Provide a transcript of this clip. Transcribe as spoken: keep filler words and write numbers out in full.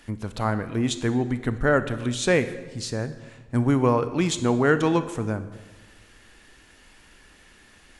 length of time at least, they will be comparatively safe, he said, and we will at least know where to look for them.